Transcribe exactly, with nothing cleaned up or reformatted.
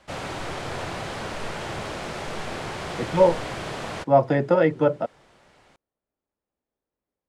Itu waktu itu ikut